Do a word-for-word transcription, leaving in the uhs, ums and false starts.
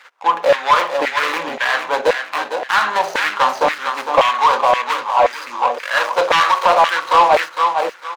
could avoid prevailing bad weather and the unnecessary concerns with cargo and high sea water. As the cargo started to grow,